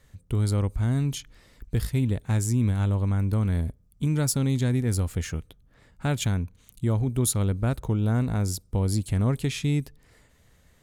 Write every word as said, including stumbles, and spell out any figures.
دو هزار و پنج به خیلی عظیم علاقمندان این رسانه جدید اضافه شد. هرچند یاهو دو سال بعد کلاً از بازی کنار کشید